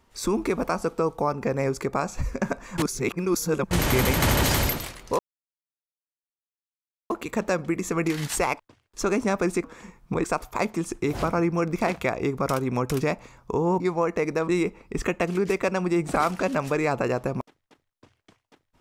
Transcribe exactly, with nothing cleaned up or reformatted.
सूंघ के बता सकते हो कौन गन है उसके पास? उससे नहीं। ओके खत्म, वीडियो से वीडियो जैक। सो गाइस यहाँ पर इसे मेरे साथ फाइव किल्स। एक बार और रिमोट दिखाए क्या? एक बार और रिमोट हो जाए। ओ ये वोट एकदम, ये इसका टकलू देखकर ना मुझे एग्जाम का नंबर याद आ जाता है।